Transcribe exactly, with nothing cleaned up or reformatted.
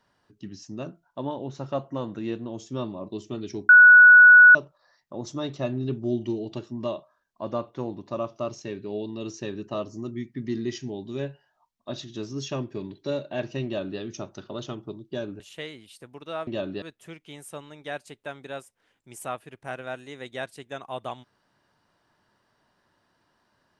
gibisinden. Ama o sakatlandı. Yerine Osimhen vardı. Osimhen de çok Osimhen kendini buldu. O takımda adapte oldu. Taraftar sevdi. O onları sevdi tarzında büyük bir birleşim oldu ve açıkçası şampiyonluk da erken geldi. Yani üç hafta kala şampiyonluk geldi. Şey işte burada abi geldi. Yani. Türk insanının gerçekten biraz misafirperverliği ve gerçekten adam